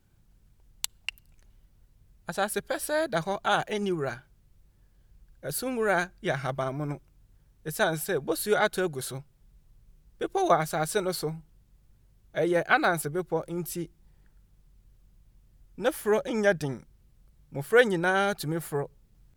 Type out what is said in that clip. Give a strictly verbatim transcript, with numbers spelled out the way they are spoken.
Asase pɛsɛɛ da hɔ a ɛnni wura. Ɛso nwura yɛ ahabammono esiane sɛ bosuo atɔ agu so. Bepɔw wɔ asase no so. Ɛyɛ ananse bepɔw nti ne foro nyɛ den. Mmofra nyinaa tumi foro.